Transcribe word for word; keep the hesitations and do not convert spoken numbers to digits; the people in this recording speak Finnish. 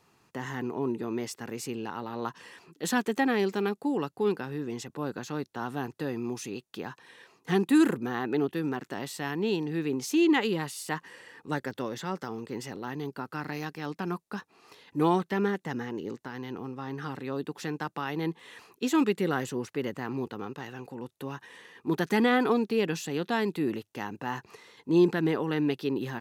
Tähän on jo mestari sillä alalla. Saatte tänä iltana kuulla, kuinka hyvin se poika soittaa Van Tön musiikkia. Hän tyrmää minut ymmärtäessään niin hyvin siinä iässä, vaikka toisaalta onkin sellainen kakara ja keltanokka. No, tämä tämän iltainen on vain harjoituksen tapainen. Isompi tilaisuus pidetään muutaman päivän kuluttua, mutta tänään on tiedossa jotain tyylikkäämpää. Niinpä me olemmekin ihan